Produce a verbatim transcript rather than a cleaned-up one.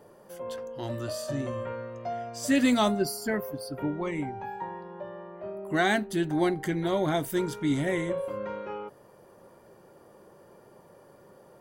on the sea, sitting on the surface of a wave. Granted, one can know how things behave.